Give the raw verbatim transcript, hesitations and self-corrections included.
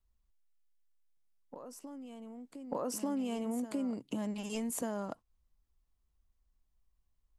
واصلا يعني ممكن واصلا يعني يعني ينسى. ممكن يعني ينسى